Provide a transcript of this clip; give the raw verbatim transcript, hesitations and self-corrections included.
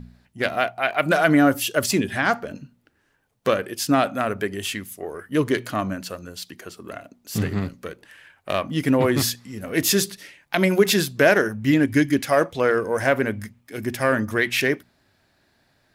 Yeah, I, I've not, I mean, I've, I've seen it happen, but it's not not a big issue for. You'll get comments on this because of that statement, mm-hmm. but um, you can always, you know, it's just. I mean, which is better, being a good guitar player or having a, a guitar in great shape?